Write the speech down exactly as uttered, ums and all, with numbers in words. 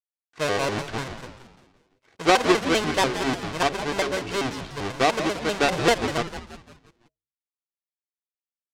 What do you think that what do you think that